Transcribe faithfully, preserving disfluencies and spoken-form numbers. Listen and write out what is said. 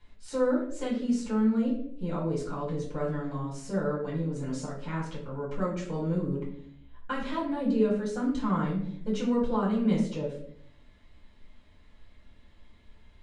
Sir, said he sternly, he always called his brother-in-law sir when he was in a sarcastic or reproachful mood, I've had an idea for some time that you were plotting mischief.